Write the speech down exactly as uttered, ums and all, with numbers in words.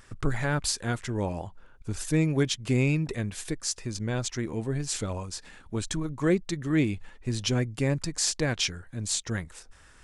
Perhaps, after all, the thing which gained and fixed his mastery over his fellows was to a great degree his gigantic stature and strength.